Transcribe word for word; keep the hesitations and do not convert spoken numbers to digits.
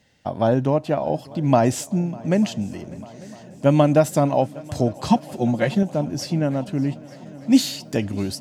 weil dort ja auch die meisten Menschen leben. Wenn man das dann auf pro Kopf umrechnet, dann ist China natürlich nicht der größte